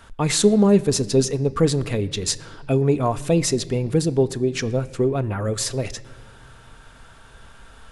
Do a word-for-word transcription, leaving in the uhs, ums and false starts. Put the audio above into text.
I saw my visitors in the prison cages, only our faces being visible to each other through a narrow slit.